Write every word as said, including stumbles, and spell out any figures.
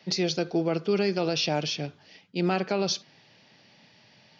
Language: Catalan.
de cobertura i de la xarxa, i marca les